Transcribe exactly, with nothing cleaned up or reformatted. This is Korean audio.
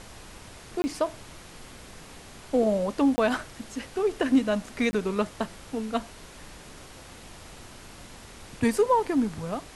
또 있어? 어, 어떤 거야? 대체 또 있다니 난 그게 더 놀랐다. 뭔가 뇌수막염이 뭐야?